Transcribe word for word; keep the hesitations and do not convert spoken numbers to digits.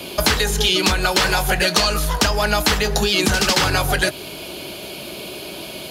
For the scheme and the one for the golf, the one for the queens and the one for the